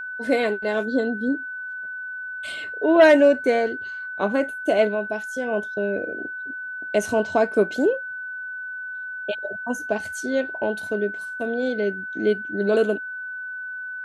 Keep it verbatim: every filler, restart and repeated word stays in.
Ouais, un Airbnb ou un hôtel. En fait, elles vont partir entre... Elles seront trois copines. Elles vont se partir entre le premier et les... les-